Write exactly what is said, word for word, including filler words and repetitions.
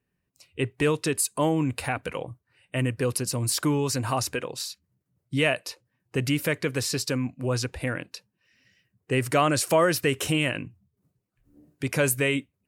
It built its own capital, and it built its own schools and hospitals. Yet, the defect of the system was apparent. They've gone as far as they can because they